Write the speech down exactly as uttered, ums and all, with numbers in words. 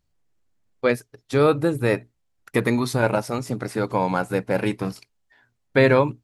Pues yo desde que tengo uso de razón siempre he sido como más de perritos, pero